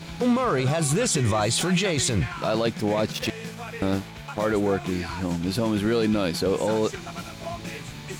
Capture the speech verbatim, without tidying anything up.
Murray has this advice for Jason. I like to watch Jason uh, hard at work at his home. His home is really nice. So all,